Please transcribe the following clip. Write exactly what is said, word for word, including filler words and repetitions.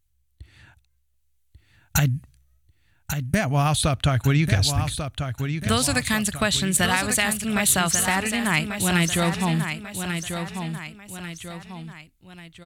I'd I'd bet. Well, I'll stop talking. What do you guys think? Well, I'll stop talking. What do you guys think? Those are the kinds of questions that I was asking myself Saturday night when I drove home. When I drove home. When I drove home. When I drove home.